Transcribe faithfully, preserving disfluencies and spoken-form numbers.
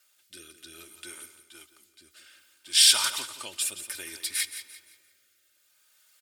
de, de, de, de, de, de zakelijke kant van de creativiteit.